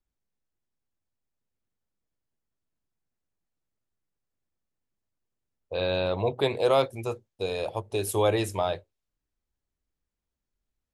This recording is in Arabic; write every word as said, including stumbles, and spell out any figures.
آه، ممكن، ايه رأيك انت تحط سواريز معاك؟